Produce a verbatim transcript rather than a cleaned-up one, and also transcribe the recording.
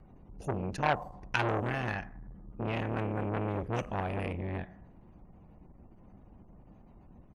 ผมชอบอโรมาเนี่ยมันมันมันมีรสออยอะไรอย่างเงี้ย